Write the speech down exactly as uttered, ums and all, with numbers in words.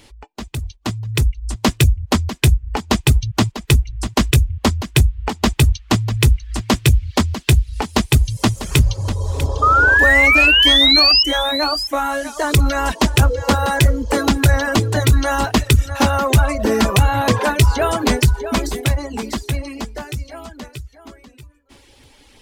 Puede que no te haga falta nada, aparentemente nada. Hawaii de vacaciones, mis felicitaciones.